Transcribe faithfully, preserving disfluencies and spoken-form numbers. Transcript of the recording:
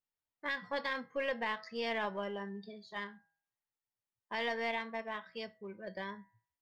من خودم پول بقیه را بالا میکشم. حالا برم به بقیه پول بدم.